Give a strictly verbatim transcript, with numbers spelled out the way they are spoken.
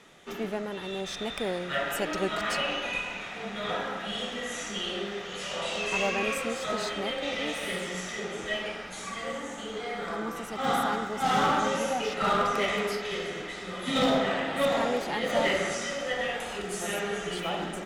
Wie wenn man eine Schnecke zerdrückt. Aber wenn es nicht die Schnecke ist, dann muss es etwas sein, wo es einen Widerstand gibt. Es kann nicht einfach...